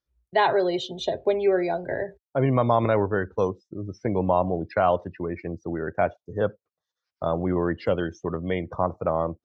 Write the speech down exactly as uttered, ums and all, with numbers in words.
that relationship when you were younger? I mean, my mom and I were very close. It was a single mom, only child situation, so we were attached at the hip. Um, we were each other's sort of main confidant.